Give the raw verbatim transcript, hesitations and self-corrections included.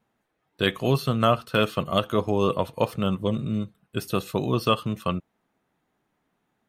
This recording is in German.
Der große Nachteil von Alkohol auf offenen Wunden ist das Verursachen von